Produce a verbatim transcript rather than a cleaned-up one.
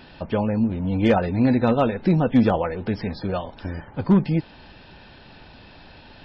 အပြောင်းလဲမှုတွေမြင်ခဲ့ရတယ်နိုင်ငံတကာကလည်းအသိအမှတ်ပြုကြပါတယ်ဦးသိန်းစိန်ဆွေးအောင်အခုဒီ